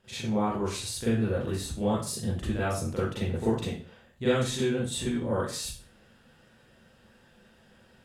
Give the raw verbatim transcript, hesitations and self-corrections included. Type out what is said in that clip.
nationwide were suspended at least once in two thousand thirteen to fourteen. Young students who are ex-